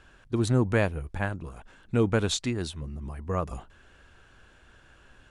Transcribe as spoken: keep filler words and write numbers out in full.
There was no better paddler, no better steersman than my brother.